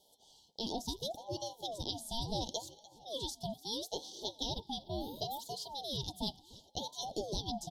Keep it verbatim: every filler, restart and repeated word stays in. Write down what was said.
Yes, I think one of the things that I see a lot is you just confuse the heck out of people on social media. It's like, I can't believe it.